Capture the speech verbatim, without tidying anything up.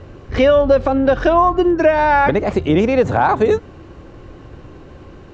Gilde van de Gulden Draak. Ben ik echt de enige die dit raar vindt?